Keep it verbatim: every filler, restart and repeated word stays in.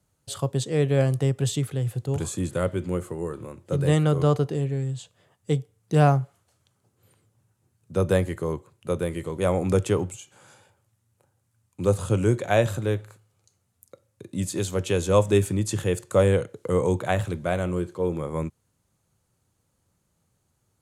is eerder een depressief leven, toch? Precies, daar heb je het mooi verwoord, man. Dat ik denk, denk dat ook. dat het eerder is. Ik, ja. Dat denk ik ook. Dat denk ik ook. Ja, maar omdat je op... Omdat geluk eigenlijk iets is wat jij zelf definitie geeft, kan je er ook eigenlijk bijna nooit komen. Want